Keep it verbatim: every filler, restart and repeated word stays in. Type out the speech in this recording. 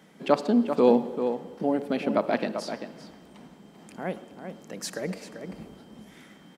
Justin, Justin for, for more information about backends. backends. All right, all right. Thanks, Greg. Thanks, Greg.